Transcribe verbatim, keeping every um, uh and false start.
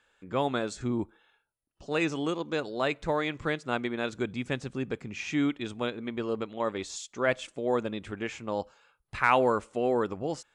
Gomez, who plays a little bit like Taurean Prince, not maybe not as good defensively, but can shoot, is maybe a little bit more of a stretch forward than a traditional power forward. The Wolves